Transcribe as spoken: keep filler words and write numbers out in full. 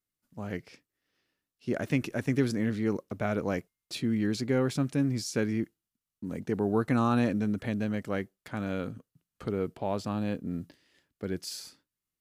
Like he, I think, I think there was an interview about it like two years ago or something. He said he, like they were working on it, and then the pandemic like kind of put a pause on it, and but it's